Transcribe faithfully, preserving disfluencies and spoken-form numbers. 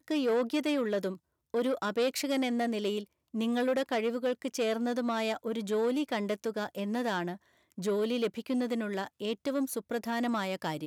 നിങ്ങൾക്ക് യോഗ്യതയുള്ളതും ഒരു അപേക്ഷകനെന്ന നിലയിൽ നിങ്ങളുടെ കഴിവുകൾക്ക് ചേർന്നതുമായ ഒരു ജോലി കണ്ടെത്തുക എന്നതാണ് ജോലി ലഭിക്കുന്നതിനുള്ള ഏറ്റവും സുപ്രധാനമായ കാര്യം.